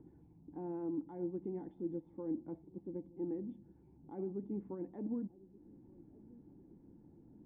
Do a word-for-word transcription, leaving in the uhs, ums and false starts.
Um, I was looking actually just for an, a specific image. I was looking for an Edward